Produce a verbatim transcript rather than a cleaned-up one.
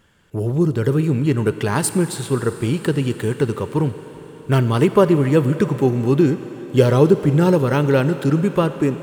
ஒவ்வொரு தடவையும் என்னோட கிளாஸ்மேட்ஸ் சொல்ற பேய் கதையை கேட்டதுக்கு அப்புறம் நான் மலைப்பாதை வழியா வீட்டுக்கு போகும்போது யாராவது பின்னால வராங்களான்னு திரும்பி பார்ப்பேன்.